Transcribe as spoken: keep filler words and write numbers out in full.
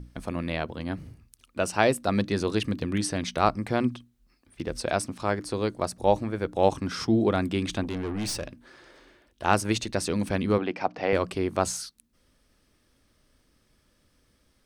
einfach nur näher bringe. Das heißt, damit ihr so richtig mit dem Resellen starten könnt, wieder zur ersten Frage zurück, was brauchen wir? Wir brauchen einen Schuh oder einen Gegenstand, den wir resellen. Da ist wichtig, dass ihr ungefähr einen Überblick habt, hey, okay, was